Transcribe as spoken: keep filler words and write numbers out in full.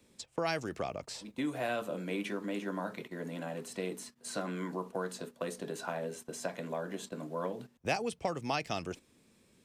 for ivory products. We do have a major, major market here in the United States. Some reports have placed it as high as the second largest in the world. That was part of my conversation